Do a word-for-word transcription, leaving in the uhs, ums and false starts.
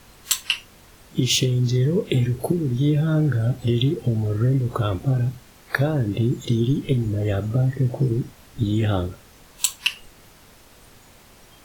Ishengyero erikuru ry'eihanga riri omu rurembo Kampala kandi riri enyuma ya banka enkuru y'eihanga.